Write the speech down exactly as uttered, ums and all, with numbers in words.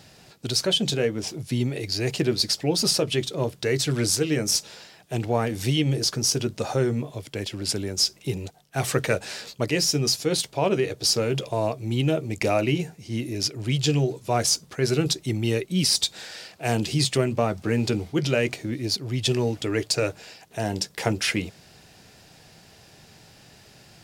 The discussion today with Veeam executives explores the subject of data resilience and why Veeam is considered the home of data resilience in Africa. My guests in this first part of the episode are Mina Migali. He is Regional Vice President, EMEA East, and he's joined by Brendan Woodlake, who is Regional Director and Country.